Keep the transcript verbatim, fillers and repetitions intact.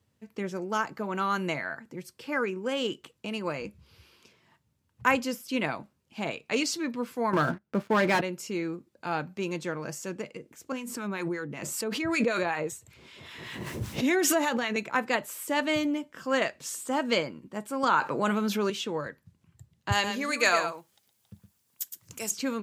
There's a lot going on there. There's Carrie Lake. Anyway, I just, you know, hey, I used to be a performer before I got into uh, being a journalist. So that explains some of my weirdness. So here we go, guys. Here's the headline. I've got seven clips. Seven. That's a lot, but one of them is really short. Um, um, here, here we go. go. I guess two of them